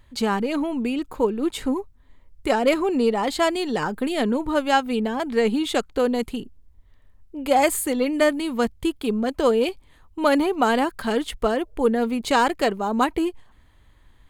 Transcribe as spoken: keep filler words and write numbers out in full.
જ્યારે હું બિલ ખોલું છું, ત્યારે હું નિરાશાની લાગણી અનુભવ્યા વિના રહી શકતો નથી. ગેસ સિલિન્ડરની વધતી કિંમતોએ મને મારા ખર્ચ પર પુનઃવિચાર કરવા માટે